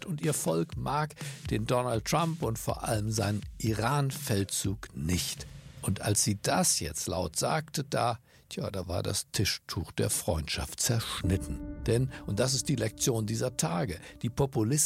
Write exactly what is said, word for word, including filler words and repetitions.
Und ihr Volk mag den Donald Trump und vor allem seinen Iran-Feldzug nicht. Und als sie das jetzt laut sagte, da, tja, da war das Tischtuch der Freundschaft zerschnitten. Denn, und das ist die Lektion dieser Tage, die Populisten